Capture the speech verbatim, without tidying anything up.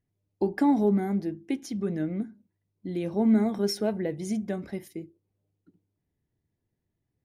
Au camp romain de Petit-Bonhomme, les Romains reçoivent la visite d'un préfet.